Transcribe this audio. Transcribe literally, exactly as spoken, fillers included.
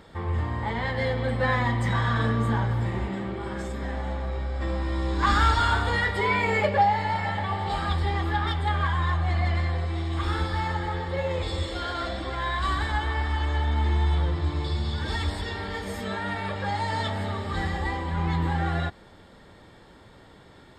And in the bad times I feel myself. I'm off the deep end, watching the diving. I'll never leave the ground. Back to the surface where they never.